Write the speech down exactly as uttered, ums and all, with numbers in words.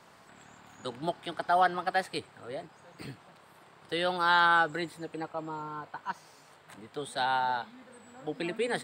dugmok yung katawan mga kataski. O yan. Ito yung uh, bridge na pinakamataas dito sa buong Pilipinas.